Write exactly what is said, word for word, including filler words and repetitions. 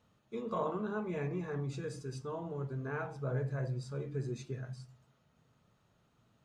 این قانون هم یعنی همیشه استثنا و مورد نقض برای تجویزهای پزشکی هست.